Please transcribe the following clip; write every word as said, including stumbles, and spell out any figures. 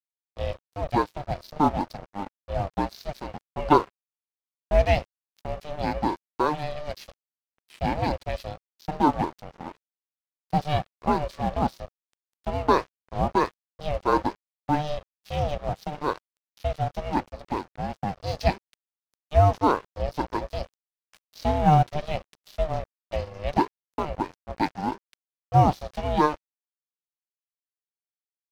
呃，大家是很适合长大，也有在市场的空间。因为从今年的八月一日起，全面推行申报表整合，这是贯彻落实中办、国办印发的关于进一步深化税收监管体制改革的意见，优化营商环境，深入推进税务领域的控管和改革，落实中央